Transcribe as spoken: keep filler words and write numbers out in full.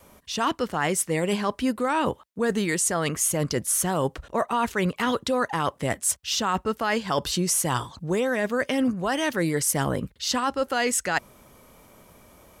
Shopify's there to help you grow. Whether you're selling scented soap or offering outdoor outfits, Shopify helps you sell. Wherever and whatever you're selling, Shopify's got